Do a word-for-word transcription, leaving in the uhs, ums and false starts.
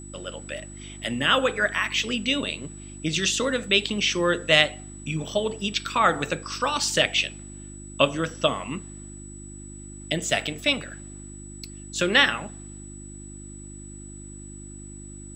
a little bit. And now what you're actually doing is you're sort of making sure that you hold each card with a cross section of your thumb and second finger. So now